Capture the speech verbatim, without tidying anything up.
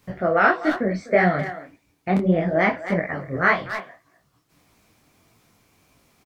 the Philosopher's Stone, and the Elixir of Life.